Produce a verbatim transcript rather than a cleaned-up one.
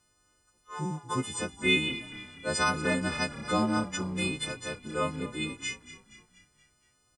Who could it have been that Helena had gone out to meet at that lonely beach?